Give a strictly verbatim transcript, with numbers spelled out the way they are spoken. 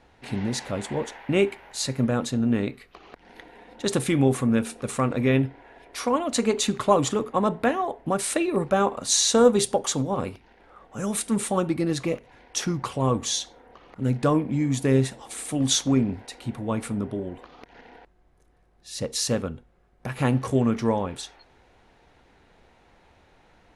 In this case, what? Nick, second bounce in the nick. Just a few more from the, the front again. Try not to get too close. Look, I'm about, my feet are about a service box away. I often find beginners get too close and they don't use their full swing to keep away from the ball. Set seven. Backhand corner drives.